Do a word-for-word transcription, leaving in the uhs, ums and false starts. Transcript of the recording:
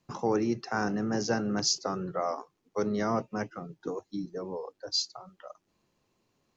خوری طعنه مزن مستان را، بنیاد مکن تو حیله و دستان را.